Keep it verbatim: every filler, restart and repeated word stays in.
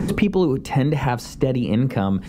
People who tend to have steady income